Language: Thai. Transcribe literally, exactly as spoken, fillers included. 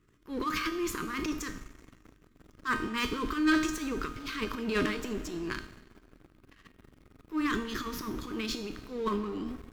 กูก็แค่ไม่สามารถที่จะตัดแม็กแล้วก็เลือกที่จะอยู่กับพี่ไทยคนเดียวได้จริงๆอะกูอยากมีเขาสองคนในชีวิตกูอะมึง